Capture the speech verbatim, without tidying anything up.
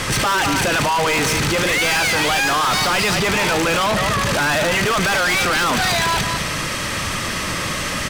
spot instead of always giving it gas and letting off. Try just giving it a little, uh, and you're doing better each round.